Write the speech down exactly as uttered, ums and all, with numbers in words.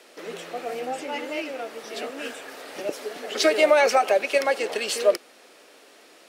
Słuchajcie, moja złota, weekend macie trzy stromy.